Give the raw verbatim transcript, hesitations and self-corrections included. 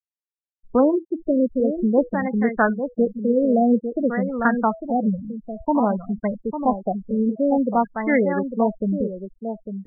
Brain inflammatory conditions which are very low citizens pass off redness, pulmonary complaints with sepsis, and inhaling the bacteria which left in